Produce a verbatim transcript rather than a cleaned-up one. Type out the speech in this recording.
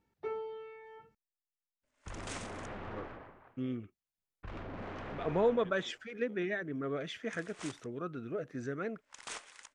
امم ما هو ما بقاش فيه ليبيا، يعني ما بقاش فيه حاجات مستوردة دلوقتي. زمان